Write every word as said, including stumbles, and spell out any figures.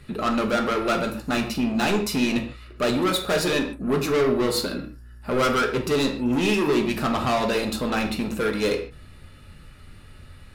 on November eleventh, nineteen nineteen, by U S President Woodrow Wilson. However, it didn't legally become a holiday until nineteen thirty-eight.